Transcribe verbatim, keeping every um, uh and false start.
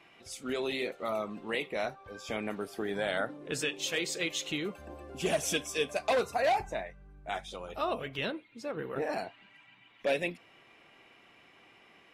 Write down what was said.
It's really um, Reika, as shown number three there. Is it Chase H Q? Yes, it's it's oh, it's Hayate, actually. Oh, again? He's everywhere. Yeah, but I think